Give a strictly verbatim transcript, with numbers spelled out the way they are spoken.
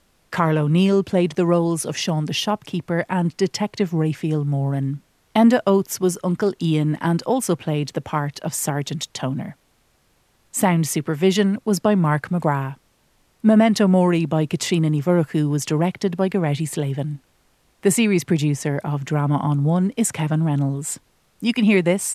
Carl O'Neill played the roles of Sean the shopkeeper and Detective Raphael Moran. Enda Oates was Uncle Ian and also played the part of Sergeant Toner. Sound supervision was by Mark McGrath. Memento Mori by Katrina Nivuruku was directed by Goretti Slavin. The series producer of Drama on One is Kevin Reynolds. You can hear this,